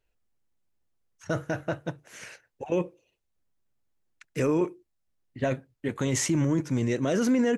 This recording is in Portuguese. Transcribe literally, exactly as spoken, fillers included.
Pô, eu já, já conheci muito mineiro, mas os mineiros